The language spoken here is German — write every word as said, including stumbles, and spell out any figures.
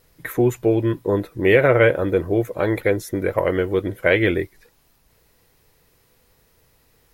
Fußboden und mehrere an den Hof angrenzende Räume wurden freigelegt.